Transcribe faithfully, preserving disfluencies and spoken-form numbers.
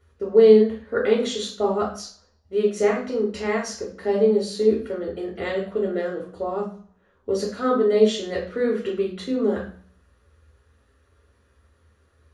The wind, her anxious thoughts, the exacting task of cutting a suit from an inadequate amount of cloth, was a combination that proved to be too much.